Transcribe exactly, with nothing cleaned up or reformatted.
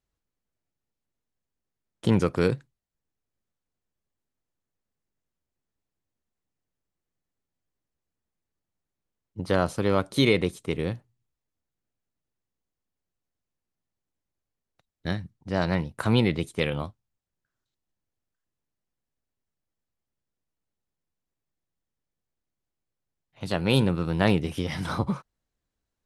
金属。じゃあ、それは木でできてる？んじゃあ何紙でできてるの？え、じゃあメインの部分何でできてるの？